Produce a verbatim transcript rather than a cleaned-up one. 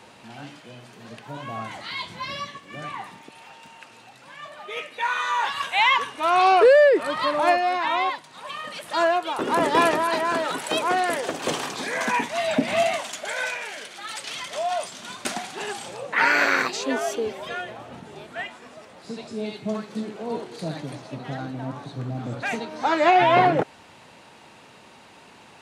ninth in the combine. Ah, she's safe. sixty-eight point two oh seconds, the time of number six.